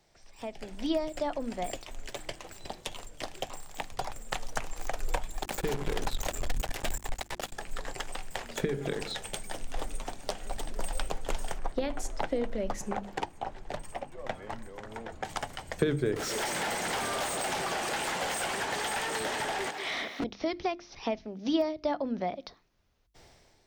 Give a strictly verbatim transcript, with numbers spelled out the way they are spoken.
helfen wir der Umwelt. Fehlplex. Fehlplex. Jetzt Fehlplexen. Fehlplex. Mit Fehlplex helfen wir der Umwelt.